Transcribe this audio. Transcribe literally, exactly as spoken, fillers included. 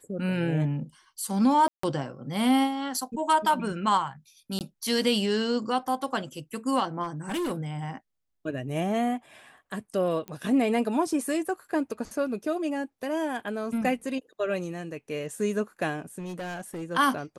そううだね。ん。その後だよね。そこが多分まあ、日中で夕方とかに結局はまあなるよね。そうだね。あと、わかんない。なんかもし水族館とかそういうの興味があったら、あの、スカイうん。ツリーのところになんだっけ、水族館、すみだ水族あ、館と